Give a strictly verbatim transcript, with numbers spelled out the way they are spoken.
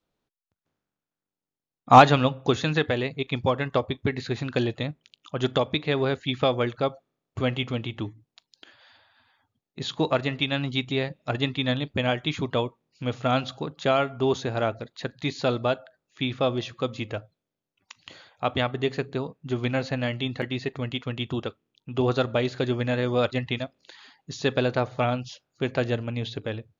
आज हम लोग क्वेश्चन से पहले एक इम्पॉर्टेंट टॉपिक पे डिस्कशन कर लेते हैं और जो टॉपिक है वो है FIFA world cup twenty twenty two. इसको अर्जेंटीना ने जीत लिया है। अर्जेंटीना ने पेनाल्टी शूटआउट में फ्रांस को चार दो से हराकर छत्तीस साल बाद फीफा विश्व कप जीता। आप यहाँ पे देख सकते हो जो विनर्स है नाइनटीन थर्टी से ट्वेंटी ट्वेंटी टू तक। दो हज़ार बाईस का जो विनर है वो अर्जेंटीना, इससे पहले था फ्रांस, फिर था जर्मनी उससे पहले।